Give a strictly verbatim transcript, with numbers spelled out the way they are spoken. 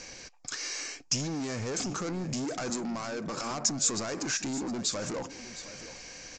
die mir helfen können, die also mal beratend zur Seite stehen und im Zweifel auch